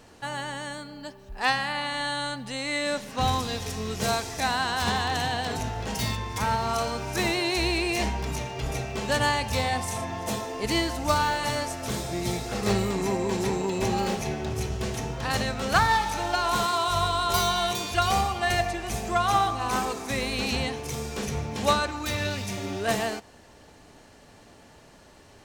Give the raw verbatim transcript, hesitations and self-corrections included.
And, and if only fools are kind, I'll be, then I guess it is wise to be cruel. And if life belongs only to the strong, I'll be, what will you lend?